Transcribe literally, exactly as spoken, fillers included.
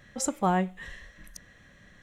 Supply.